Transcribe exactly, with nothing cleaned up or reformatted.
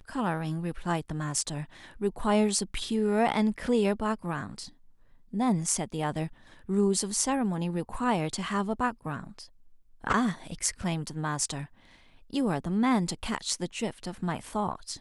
"Coloring," replied the master, "requires a pure and clear background." "Then," said the other, "rules of ceremony require to have a background." "Ah," exclaimed the master, "you are the man to catch the drift of my thought."